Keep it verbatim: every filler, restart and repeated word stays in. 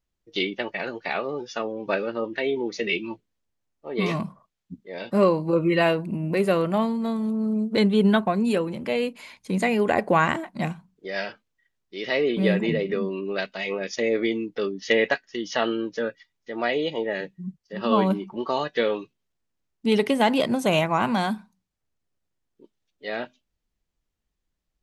Chị tham khảo tham khảo xong vài ba hôm thấy mua xe điện luôn, có vậy á. Ừ. Dạ. Ừ, bởi vì là bây giờ nó, nó bên Vin nó có nhiều những cái chính sách ưu đãi quá nhỉ. Dạ, chị thấy thì giờ Mình đi cũng đầy đường là toàn là xe Vin, từ xe taxi xanh cho xe máy hay là xe đúng hơi rồi. gì cũng có hết trơn. Vì là cái giá điện nó rẻ quá mà. Dạ.